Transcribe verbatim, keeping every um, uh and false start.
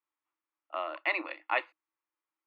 Uh, anyway, I